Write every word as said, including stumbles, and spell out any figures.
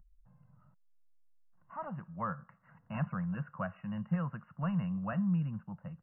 How does it work? Answering this question entails explaining when meetings will take